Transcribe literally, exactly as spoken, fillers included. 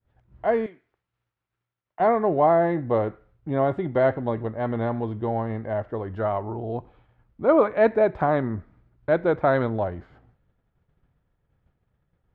I I don't know why, but you know, I think back of like when Eminem was going after like Ja Rule. That was at that time, at that time in life.